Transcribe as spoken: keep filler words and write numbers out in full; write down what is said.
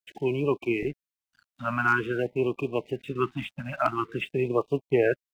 školní roky. Znamená, že za ty roky dvacet tři, dvacet čtyři a dvacet čtyři, dvacet pět